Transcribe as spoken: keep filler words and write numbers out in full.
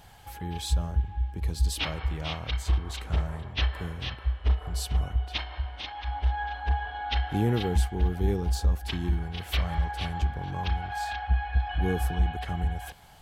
for your son, because despite the odds, he was kind, good, and smart. The universe will reveal itself to you in your final tangible moments, willfully becoming a th-